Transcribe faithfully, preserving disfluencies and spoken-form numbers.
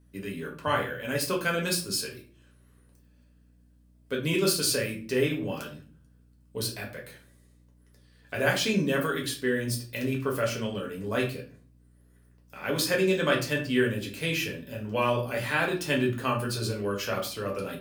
the year prior, and I still kind of miss the city. But needless to say, day one was epic. I'd actually never experienced any professional learning like it. I was heading into my tenth year in education, and while I had attended conferences and workshops throughout the